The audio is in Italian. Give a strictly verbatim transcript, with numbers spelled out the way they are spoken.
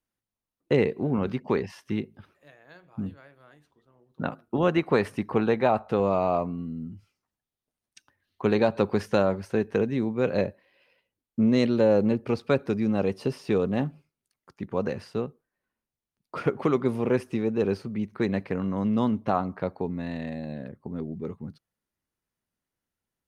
E uno di questi Eh, mh. vai, vai, vai, scusa, ho avuto un po' No, di uno di questi collegato a mhmm, collegato a questa questa lettera di Uber è: nel nel prospetto di una recessione, tipo adesso, que quello che vorresti vedere su Bitcoin è che non non non tanka come come Uber, come tu